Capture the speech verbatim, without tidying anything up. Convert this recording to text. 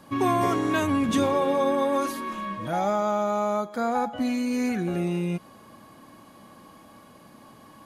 O ng Diyos nakapiling.